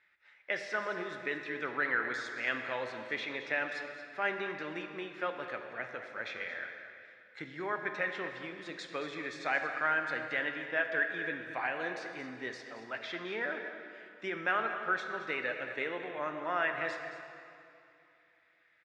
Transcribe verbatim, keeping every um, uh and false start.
As someone who's been through the ringer with spam calls and phishing attempts, finding Delete Me felt like a breath of fresh air. Could your potential views expose you to cybercrimes, identity theft, or even violence in this election year? The amount of personal data available online has